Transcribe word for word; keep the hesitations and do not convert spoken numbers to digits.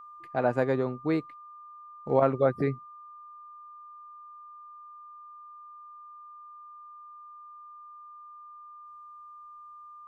a la saga John Wick o algo así.